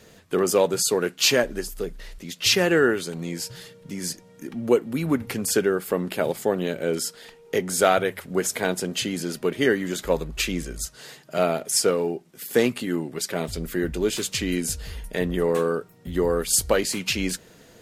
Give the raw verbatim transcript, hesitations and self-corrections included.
there was all this sort of chet, this like these cheddars and these these what we would consider from California as exotic Wisconsin cheeses, but here you just call them cheeses. Uh, so thank you, Wisconsin, for your delicious cheese and your your spicy cheese.